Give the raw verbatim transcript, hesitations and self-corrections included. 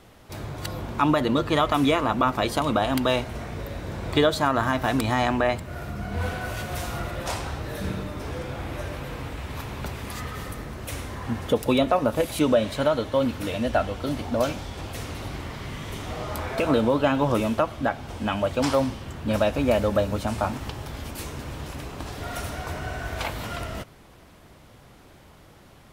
Ampe định mức khi đấu tam giác là ba phẩy sáu mươi bảy ampe, khi đấu sau là hai phẩy mười hai ampe. Trục của giảm tốc là thép siêu bền, sau đó được tô nhiệt luyện để tạo độ cứng tuyệt đối. Chất lượng gỗ gan của hộp giảm tốc đặc, nặng và chống rung, nhờ vậy cái dài độ bền của sản phẩm.